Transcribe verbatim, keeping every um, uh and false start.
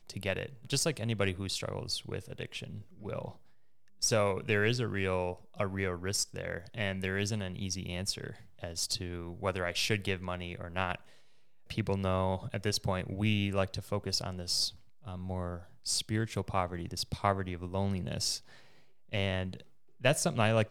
to get it, just like anybody who struggles with addiction will. So there is a real a real risk there, and there isn't an easy answer as to whether I should give money or not. People know at this point we like to focus on this um, more spiritual poverty, this poverty of loneliness, and that's something I like